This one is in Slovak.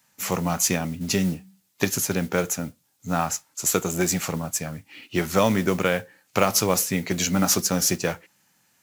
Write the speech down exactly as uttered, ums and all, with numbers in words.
informáciami denne. tridsaťsedem percent z nás sa stretá s dezinformáciami. Je veľmi dobré pracovať s tým, keď už sme na sociálnych sieťach,